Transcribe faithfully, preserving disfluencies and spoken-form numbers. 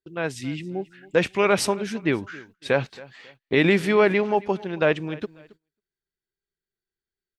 do nazismo, da exploração dos judeus, certo? Ele viu ali uma oportunidade muito